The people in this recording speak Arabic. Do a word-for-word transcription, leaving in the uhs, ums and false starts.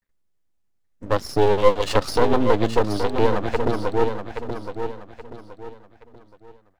بس شخصية جامدة جدا وذكية، أنا بحب الذكية.